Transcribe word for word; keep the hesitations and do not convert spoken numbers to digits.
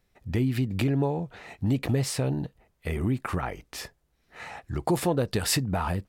David Gilmour, Nick Mason et Rick Wright. Le cofondateur Syd Barrett